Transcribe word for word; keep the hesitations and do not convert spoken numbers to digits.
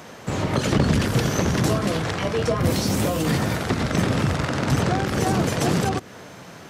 Warning, heavy damage sustained.